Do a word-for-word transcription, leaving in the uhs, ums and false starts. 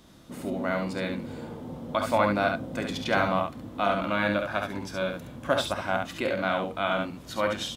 four rounds in, I find that they just jam up um, and I end up having to press the hatch, get them out, um, so I just